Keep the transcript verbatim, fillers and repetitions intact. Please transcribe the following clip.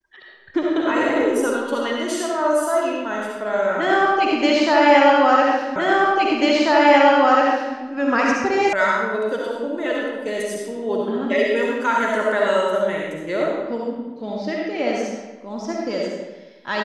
Aí é isso, eu não tô nem deixando ela sair mais pra, Não, tem que deixar ela agora. Não, tem que deixar ela agora mais presa. pra rua, porque eu tô com medo, porque é tipo o outro. E aí vem um carro e atropela ela também, entendeu? Com, com certeza, com certeza. Aí